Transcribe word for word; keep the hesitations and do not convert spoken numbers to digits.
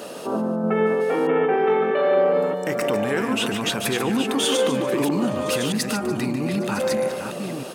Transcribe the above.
Εκ των μέρους ενός αφιερώματος στον ρουμάνο πιανίστα Ντίνι Μιλιπάτη.